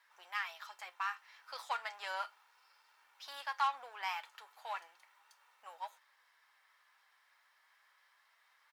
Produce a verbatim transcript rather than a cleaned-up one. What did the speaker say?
วินัยเข้าใจปะคือคนมันเยอะพี่ก็ต้องดูแลทุกๆคนหนูก็